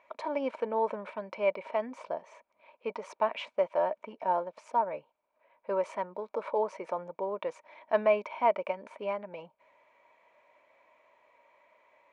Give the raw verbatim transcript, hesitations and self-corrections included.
Not to leave the northern frontier defenceless, he dispatched thither the Earl of Surrey, who assembled the forces on the borders and made head against the enemy.